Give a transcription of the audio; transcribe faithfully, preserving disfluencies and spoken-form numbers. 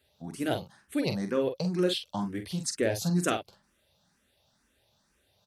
胡天能，歡迎嚟到 English on Repeat 嘅新一集。